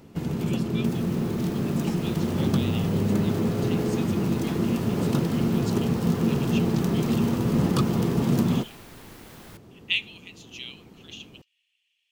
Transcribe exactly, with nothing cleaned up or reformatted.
Angle hits Joe and Christian with